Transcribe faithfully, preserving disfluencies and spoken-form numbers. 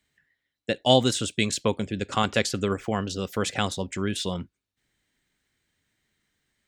that all this was being spoken through the context of the reforms of the First Council of Jerusalem.